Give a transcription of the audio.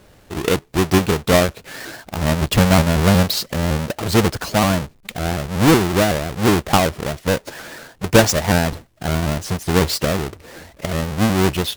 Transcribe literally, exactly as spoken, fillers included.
it, it did get dark. Um, we turned on our lamps, and I was able to climb uh, really well, really powerful. I felt the best I had uh, since the race started. And we were just